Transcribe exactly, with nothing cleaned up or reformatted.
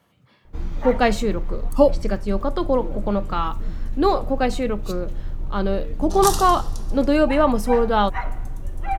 公開収録しちがつようかとここのかの公開収録、あのここのかの土曜日はもうソールドアウト